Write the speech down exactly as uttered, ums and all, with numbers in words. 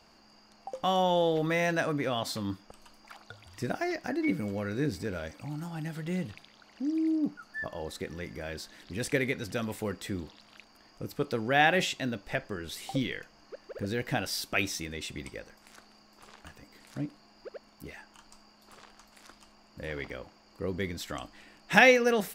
Oh, man, that would be awesome. Did I? I didn't even water this, did I? Oh, no, I never did. Ooh. Uh-oh, it's getting late, guys. We just got to get this done before two. Let's put the radish and the peppers here, because they're kind of spicy and they should be together. I think, right? Yeah. There we go. Grow big and strong. Hey, little